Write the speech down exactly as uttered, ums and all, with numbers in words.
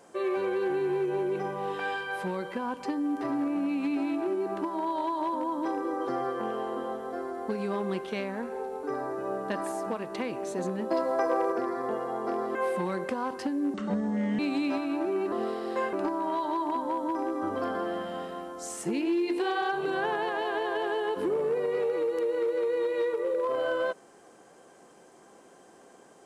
Forgotten people. Will you only care? That's what it takes, isn't it? Forgotten people. See them everywhere.